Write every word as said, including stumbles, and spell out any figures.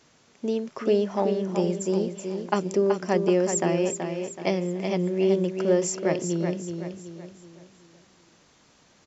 Lim Quee Hong Daisy, Abdul Kadir Syed, and Henry Nicholas Ridley.